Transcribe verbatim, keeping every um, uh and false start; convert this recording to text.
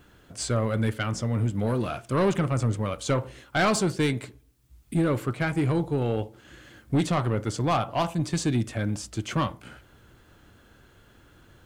So, and they found someone who's more left. They're always going to find someone who's more left. So I also think, you know, for Kathy Hochul, we talk about this a lot. Authenticity tends to trump.